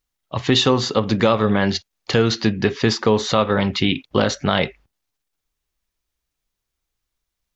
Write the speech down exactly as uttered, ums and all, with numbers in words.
Officials of the government toasted the fiscal sovereignty last night.